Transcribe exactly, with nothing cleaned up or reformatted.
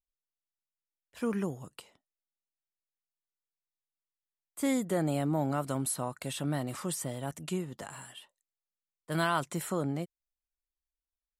Prolog. Tiden är många av de saker som människor säger att Gud är. Den har alltid funnits,